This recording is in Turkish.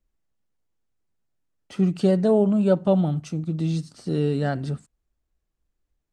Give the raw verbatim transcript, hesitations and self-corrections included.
Türkiye'de onu yapamam çünkü dijit e, yani